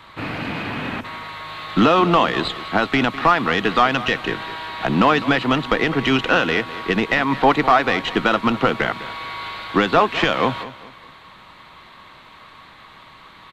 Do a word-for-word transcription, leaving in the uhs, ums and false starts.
Low noise has been a primary design objective, and noise measurements were introduced early in the M forty-five H development program. Results show